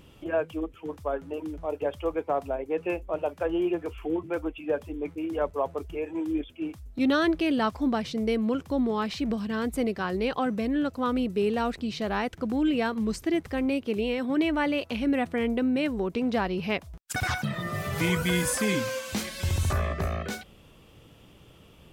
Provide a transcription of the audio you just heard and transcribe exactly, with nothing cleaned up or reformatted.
या acute food poisoning और gastro के साथ लाए गए थे और लगता यही है कि फूड में कोई चीज ऐसी निकली या प्रॉपर केयर नहीं हुई उसकी। यूनान के लाखों बाशिंदे मुल्क को मुआशी बहरान से निकालने और बैनुल अक़वामी बेल आउट की शराइत कबूल या मुस्तरद करने के लिए होने वाले अहम रेफरेंडम में वोटिंग जारी है। B B C